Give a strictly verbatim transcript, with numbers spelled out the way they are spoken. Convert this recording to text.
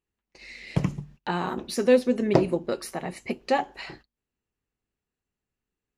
Um, so those were the medieval books that I've picked up.